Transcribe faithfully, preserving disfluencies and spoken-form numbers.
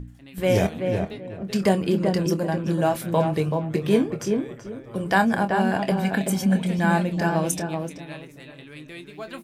Welle, ja, ja. die dann eben mit dem sogenannten Love-Bombing beginnt und dann aber entwickelt sich eine Dynamik daraus.